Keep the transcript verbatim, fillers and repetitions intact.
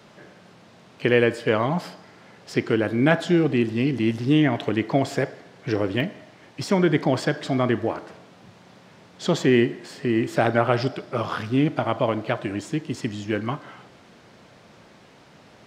Quelle est la différence? C'est que la nature des liens, les liens entre les concepts, je reviens, ici on a des concepts qui sont dans des boîtes. Ça, c'est, c'est, ça ne rajoute rien par rapport à une carte heuristique, et c'est visuellement